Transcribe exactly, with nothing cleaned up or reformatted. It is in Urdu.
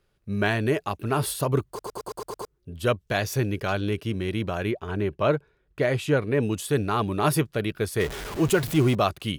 میں نے اپنا صبر کھو کھو جب پیسے نکالنے کی میری باری آنے پر کیشیئر نے مجھ سے نامناسب طریقے سے اچٹتی ہوئی بات کی۔